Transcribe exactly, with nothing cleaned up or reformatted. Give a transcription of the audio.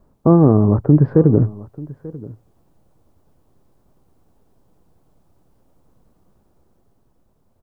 Ah, bastante cerca. Ah, bastante cerca.